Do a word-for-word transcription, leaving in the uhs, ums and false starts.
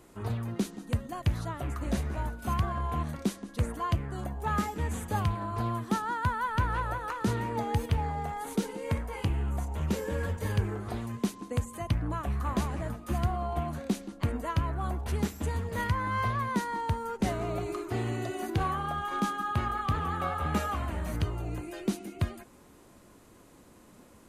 Your love shines this far, just like the brightest star. Yeah. Sweet things you do, they set my heart aglow, and I want you to know they remind me.